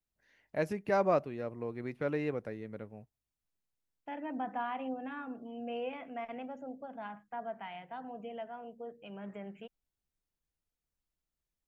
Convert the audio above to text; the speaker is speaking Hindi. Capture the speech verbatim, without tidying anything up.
ऐसी क्या बात हुई आप लोगों के बीच, पहले ये बताइए मेरे को। सर मैं बता रही हूँ ना। मैं मैंने बस उनको रास्ता बताया था, मुझे लगा उनको इमरजेंसी।